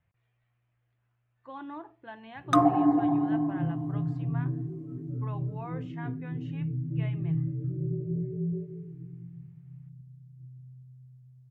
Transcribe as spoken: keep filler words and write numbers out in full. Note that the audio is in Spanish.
Conor planea conseguir su ayuda para la próxima Pro World Championship Gaming.